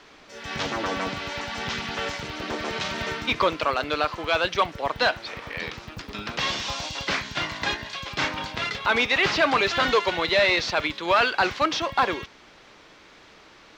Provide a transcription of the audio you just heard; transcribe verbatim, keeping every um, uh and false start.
Y controlando la jugada el Joan Porta. Sí. A mi derecha, molestando como ya es habitual, Alfonso Aru.